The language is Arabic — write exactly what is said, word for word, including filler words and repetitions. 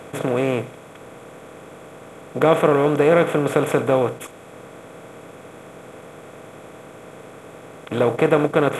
اسمه ايه؟ جعفر العمدة. ايه رايك في المسلسل دوت؟ لو كده ممكن اتفرج